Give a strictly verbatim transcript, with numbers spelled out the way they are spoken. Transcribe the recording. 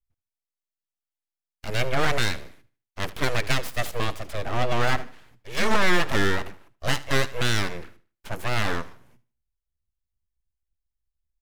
And in your name, I've come against this multitude, O Lord. You are God. Let not man prevail.